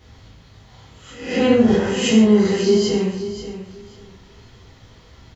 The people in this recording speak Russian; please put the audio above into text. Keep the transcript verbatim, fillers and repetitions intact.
фильм приключения для детей